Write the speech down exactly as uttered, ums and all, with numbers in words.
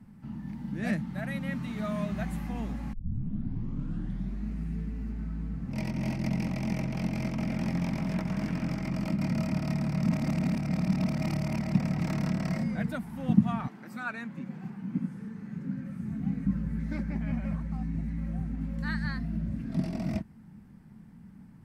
Yeah. That, that ain't empty, y'all. That's full. That's a full pop. It's not empty. Uh-uh.